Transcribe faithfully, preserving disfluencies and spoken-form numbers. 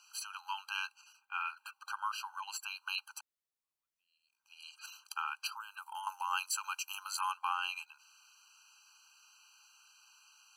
student loan debt, uh, commercial real estate may potentially the uh, trend of online, so much Amazon buying and